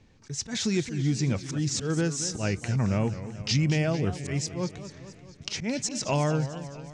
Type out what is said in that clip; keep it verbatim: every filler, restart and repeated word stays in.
especially if you're using a free service like, I don't know, Gmail or Facebook, chances are